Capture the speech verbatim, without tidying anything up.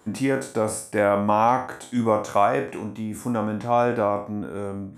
dass der Markt übertreibt und die Fundamentaldaten ähm,